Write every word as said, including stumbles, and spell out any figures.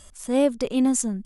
Save the innocent.